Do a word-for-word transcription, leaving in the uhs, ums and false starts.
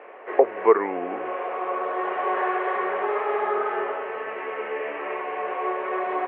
ಒಬ್ಬರು